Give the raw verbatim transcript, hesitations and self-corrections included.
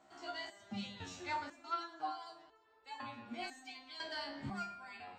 to this speech. It was my fault that we missed it in the program.